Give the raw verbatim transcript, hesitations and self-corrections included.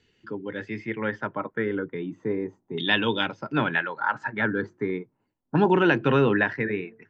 por así decirlo, esa parte de lo que dice este, Lalo Garza. No, Lalo Garza, que habló este. No me acuerdo el actor de doblaje de, de